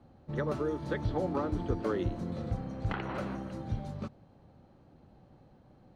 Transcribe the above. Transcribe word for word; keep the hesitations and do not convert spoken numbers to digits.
Killebrew, six home runs to three.